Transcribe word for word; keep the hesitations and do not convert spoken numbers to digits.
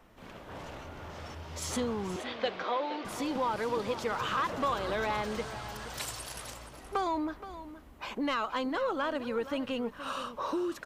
Soon, the cold seawater will hit your hot boiler and... boom! Now, I know a lot of you are thinking, who's